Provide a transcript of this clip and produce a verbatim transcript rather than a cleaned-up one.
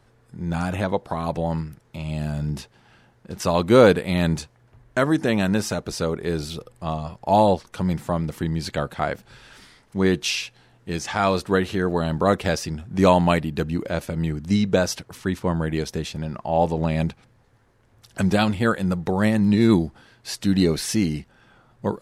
not have a problem, and it's all good. And everything on this episode is uh, all coming from the Free Music Archive, which is housed right here where I'm broadcasting, the almighty W F M U, the best freeform radio station in all the land. I'm down here in the brand new Studio C, where